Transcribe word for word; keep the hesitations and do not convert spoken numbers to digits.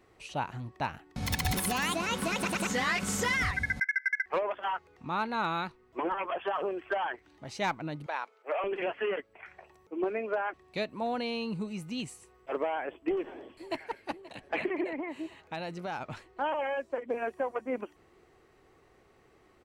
Sak hang ta. Zak zak zak zak. Oh, Pak. Mana? Mga Pak Unsay. Masyap ano jawab? Wrong kasi. Good morning, Zak. Good morning. Who is this? Arba is this. Ano jawab? Ah, saya dengar siapa dia.